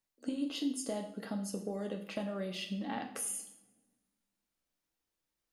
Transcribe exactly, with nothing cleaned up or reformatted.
Leech instead becomes a ward of Generation X.